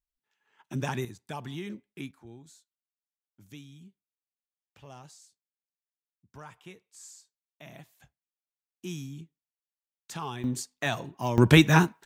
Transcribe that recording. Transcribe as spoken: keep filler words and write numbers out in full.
And that is W equals V plus brackets F E times L. I'll repeat that.